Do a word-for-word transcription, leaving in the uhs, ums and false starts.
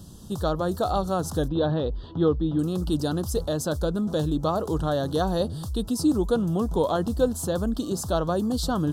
की कार्रवाई का आगाज कर दिया है। यूरोपीय यूनियन की जानिब से ऐसा कदम पहली बार उठाया गया है कि किसी रुकन मुल्क को आर्टिकल सेवन की इस कार्रवाई में शामिल